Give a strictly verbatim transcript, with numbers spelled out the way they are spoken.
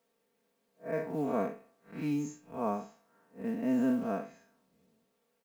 X Y, E, R, and Enzyme